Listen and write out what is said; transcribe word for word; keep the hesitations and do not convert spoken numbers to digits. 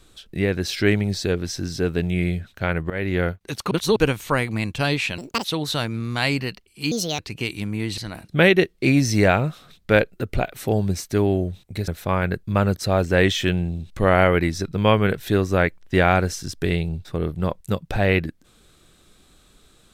Yeah, the streaming services are the new kind of radio. It's got a little bit of fragmentation. It's also made it easier to get your music in it. Made it easier, but the platform is still, I guess I find it, monetization priorities. At the moment, it feels like the artist is being sort of not, not paid